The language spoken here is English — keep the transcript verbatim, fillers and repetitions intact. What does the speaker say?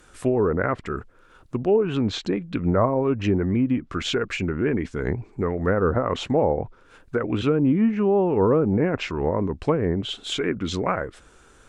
Before and after, the boy's instinctive knowledge and immediate perception of anything, no matter how small, that was unusual or unnatural on the plains saved his life.